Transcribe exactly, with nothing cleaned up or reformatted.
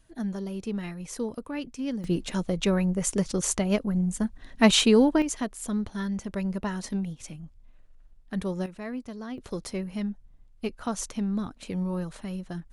and the Lady Mary saw a great deal of each other during this little stay at Windsor, as she always had some plan to bring about a meeting, and although very delightful to him, it cost him much in royal favour.